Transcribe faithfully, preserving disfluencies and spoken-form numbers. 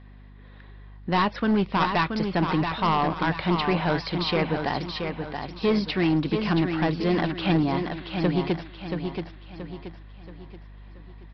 That's when we thought back to something Paul, our country host, had shared with us. His dream to become the president of Kenya, so he could, so he could, so he could.